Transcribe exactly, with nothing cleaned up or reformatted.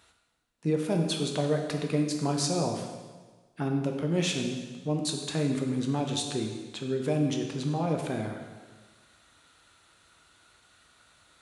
The offence was directed against myself, and the permission once obtained from His Majesty to revenge it is my affair.